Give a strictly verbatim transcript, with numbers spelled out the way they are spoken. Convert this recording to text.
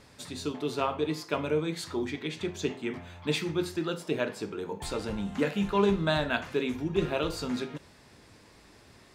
Jsou to záběry z kamerových zkoušek ještě předtím, než vůbec tyhle ty herci byli obsazený. Jakýkoliv jména, který Woody Harrelson řekne